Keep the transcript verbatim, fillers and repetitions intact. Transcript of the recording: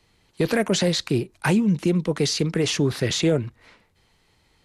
Y otra cosa es que hay un tiempo que es siempre sucesión.